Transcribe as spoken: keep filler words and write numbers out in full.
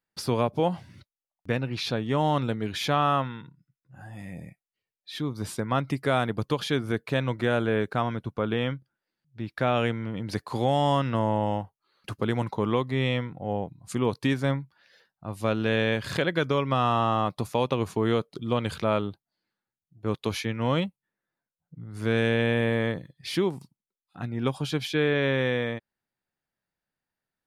בשורה פה, בין רישיון למרשם, שוב, זה סמנטיקה, אני בטוח שזה כן נוגע לכמה מטופלים, בעיקר אם, אם זה קרון, או מטופלים אונקולוגיים, או אפילו אוטיזם, אבל uh, חלק גדול מהתופעות הרפואיות לא נכלל באותו שינוי, ושוב, אני לא חושב ש...